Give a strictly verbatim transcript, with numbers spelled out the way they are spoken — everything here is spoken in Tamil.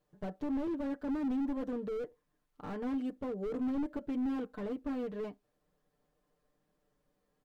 பத்து மைல் வழக்கமா நீந்துவதுண்டு. ஆனால் இப்ப ஒரு மைலுக்கு பின்னால் களைப்பாயிடுறேன்.